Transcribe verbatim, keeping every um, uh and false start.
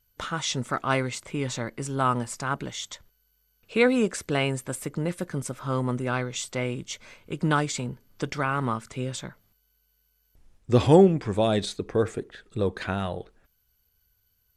passion for Irish theatre is long established. Here he explains the significance of home on the Irish stage, igniting the drama of theatre. The home provides the perfect locale.